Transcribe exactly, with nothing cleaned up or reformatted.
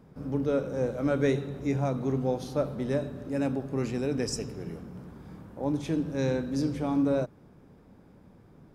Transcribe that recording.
Burada e, Ömer Bey İHA grubu olsa bile yine bu projelere destek veriyor. Onun için e, bizim şu anda